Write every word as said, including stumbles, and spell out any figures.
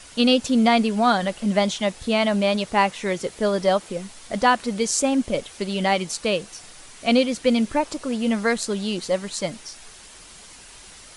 In eighteen ninety-one, a convention of piano manufacturers at Philadelphia adopted this same pitch for the United States, and it has been in practically universal use ever since.